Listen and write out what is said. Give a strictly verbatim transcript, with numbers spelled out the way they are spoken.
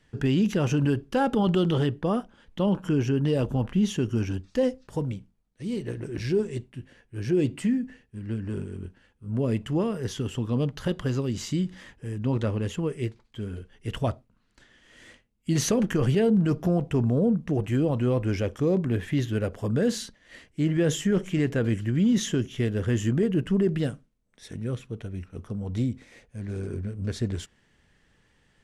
pays, car je ne t'abandonnerai pas tant que je n'ai accompli ce que je t'ai promis. Vous voyez, le, le, je et, le je et tu, le, le, moi et toi, sont quand même très présents ici, donc la relation est euh, étroite. Il semble que rien ne compte au monde pour Dieu en dehors de Jacob, le fils de la promesse. Il lui assure qu'il est avec lui, ce qui est le résumé de tous les biens. Le Seigneur soit avec lui, comme on dit le, le, le, le